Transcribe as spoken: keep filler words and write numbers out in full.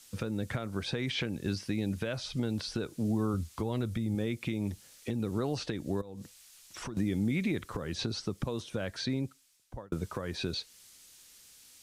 in the conversation is the investments that we're going to be making in the real estate world for the immediate crisis, the post-vaccine part of the crisis.